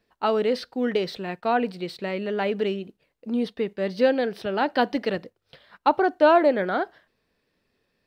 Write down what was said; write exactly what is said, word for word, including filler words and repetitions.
அவர் school டேஸில், college டேஸில், இல்லை லைப்ரரி, நியூஸ் பேப்பர், ஜேர்னல்ஸ்லலாம் கற்றுக்கிறது. அப்புறம் தேர்ட் என்னென்னா